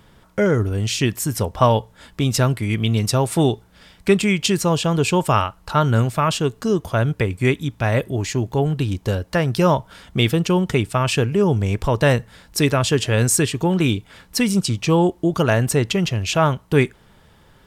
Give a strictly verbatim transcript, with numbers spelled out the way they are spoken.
二轮式自走炮，并将于明年交付。根据制造商的说法，它能发射各款北约一百五十五公里的弹药，每分钟可以发射六枚炮弹，最大射程四十公里。最近几周，乌克兰在战场上对